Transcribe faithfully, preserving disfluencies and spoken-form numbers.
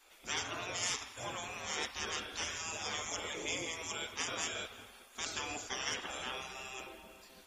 ذرهم يأكلوا ويتمتعوا ويلههم الأمل فسوف يعلمون